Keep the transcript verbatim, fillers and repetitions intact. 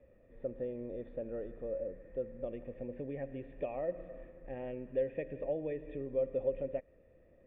something if sender equal uh, does not equal someone. So we have these guards, and their effect is always to revert the whole transaction.